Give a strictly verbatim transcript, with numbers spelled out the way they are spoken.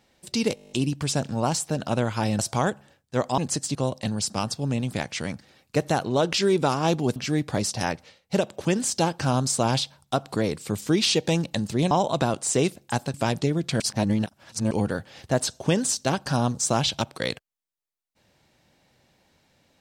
fifty to eighty percent less than other high-end part. They're all sixty and responsible manufacturing. Get that luxury vibe with luxury price tag. Hit up quince.com slash upgrade for free shipping and three and all about safe at the five-day returns. Henry order. That's quince.com slash upgrade.